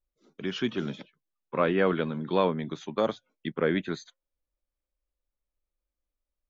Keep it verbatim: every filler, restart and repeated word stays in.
решительностью, проявленной главами государств и правительств